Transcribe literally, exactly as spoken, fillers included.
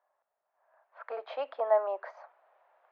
Включи Киномикс.